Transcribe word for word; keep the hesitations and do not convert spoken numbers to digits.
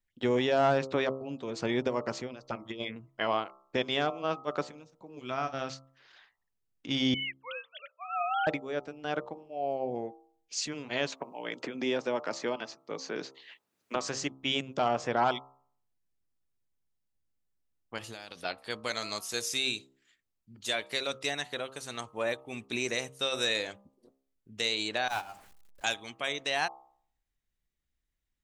Yo ya estoy a punto de salir de vacaciones también. Me va. Tenía unas vacaciones acumuladas y, y voy a tener como casi un mes, como veintiún días de vacaciones. Entonces, no sé si pinta hacer algo. Pues la verdad que, bueno, no sé si ya que lo tienes, creo que se nos puede cumplir esto de, de ir a algún país de Asia.